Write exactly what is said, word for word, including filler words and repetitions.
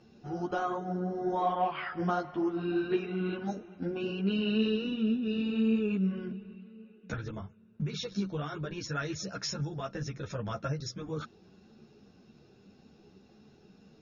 هدى ورحمة للمؤمنين। तर्जुमा, बेशक ये कुरान बनी इसराइल से अक्सर वो बातें जिक्र फरमाता है जिसमें वो